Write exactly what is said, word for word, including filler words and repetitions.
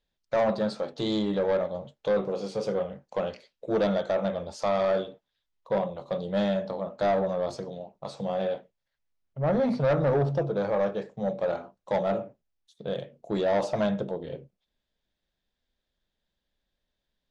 Cada uno tiene su estilo, bueno, con todo el proceso ese con, con el que curan la carne con la sal, con los condimentos, bueno, cada uno lo hace como a su manera. A mí en general me gusta, pero es verdad que es como para comer eh, cuidadosamente porque